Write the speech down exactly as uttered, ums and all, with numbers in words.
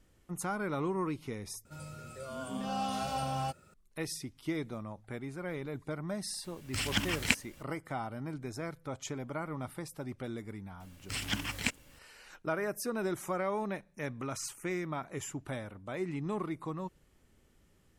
avanzare la loro richiesta. Essi chiedono per Israele il permesso di potersi recare nel deserto a celebrare una festa di pellegrinaggio. La reazione del faraone è blasfema e superba. Egli non riconosce